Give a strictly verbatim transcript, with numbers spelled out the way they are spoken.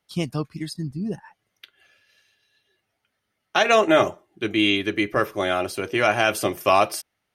can't Doug Peterson do that? I don't know, to be to be perfectly honest with you. I have some thoughts.